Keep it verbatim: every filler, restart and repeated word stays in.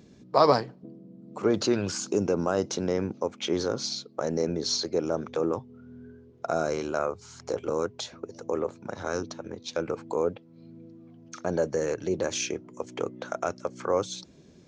Bye-bye. Greetings in the mighty name of Jesus. My name is Sigela Mtolo. I love the Lord with all of my heart. I'm a child of God under the leadership of Doctor Arthur Frost.